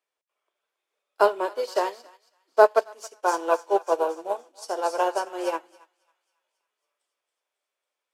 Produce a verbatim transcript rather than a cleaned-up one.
El mateix any va participar en la Copa del Món celebrada a Miami.